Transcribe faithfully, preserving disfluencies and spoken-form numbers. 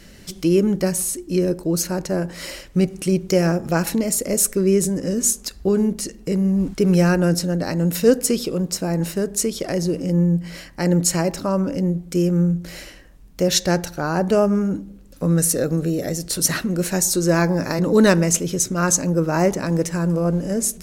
Dem, dass ihr Großvater Mitglied der Waffen-S S gewesen ist und in dem Jahr neunzehnhunderteinundvierzig und zweiundvierzig, also in einem Zeitraum, in dem der Stadt Radom, um es irgendwie also zusammengefasst zu sagen, ein unermessliches Maß an Gewalt angetan worden ist.